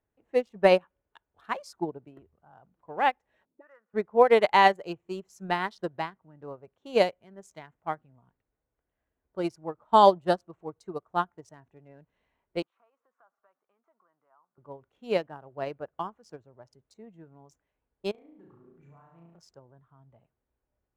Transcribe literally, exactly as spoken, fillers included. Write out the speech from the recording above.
Fish Bay High School, to be uh, correct, students recorded as a thief smashed the back window of a Kia in the staff parking lot. Police were called just before two o'clock this afternoon. They chased the suspect into Glendale. The gold Kia got away, but officers arrested two juveniles in the group driving a stolen Hyundai.